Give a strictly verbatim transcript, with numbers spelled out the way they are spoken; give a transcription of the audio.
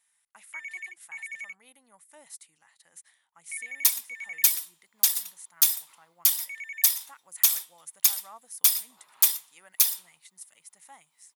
I frankly confess that on reading your first two letters, I seriously supposed that you did not understand what I wanted. That was how it was that I rather sought an interview with you and explanations face to face.